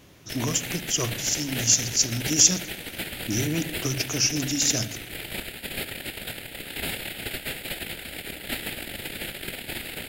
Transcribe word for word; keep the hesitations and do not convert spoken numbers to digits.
ГОСТ пятьсот семьдесят семьдесят девять точка шестьдесят.